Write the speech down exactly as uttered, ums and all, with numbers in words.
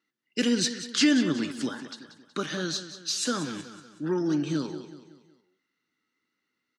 It is generally flat, but has some rolling hill.